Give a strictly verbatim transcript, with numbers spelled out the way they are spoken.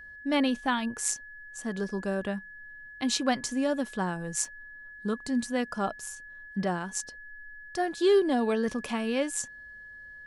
"Many thanks," said little Gerda, and she went to the other flowers, looked into their cups, and asked, "Don't you know where little Kay is?"